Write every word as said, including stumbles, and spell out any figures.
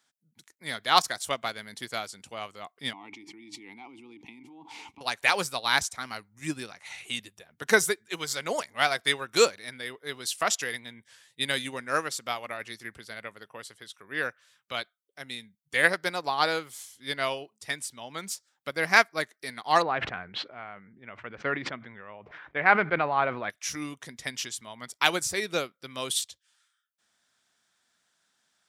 you know, Dallas got swept by them in two thousand twelve, the, you know, R G three's year, and that was really painful. But, like, that was the last time I really, like, hated them because it, it was annoying, right? Like, they were good, and they it was frustrating, and, you know, you were nervous about what R G three presented over the course of his career. But, I mean, there have been a lot of, you know, tense moments, but there have, like, in our lifetimes, um, you know, for the thirty-something-year-old, there haven't been a lot of, like, true contentious moments. I would say the the most